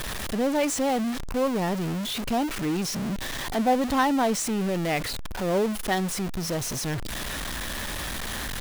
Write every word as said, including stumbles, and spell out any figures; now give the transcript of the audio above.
But as I said, poor laddie, she can't reason, and by the time I see her next, her old fancy possesses her.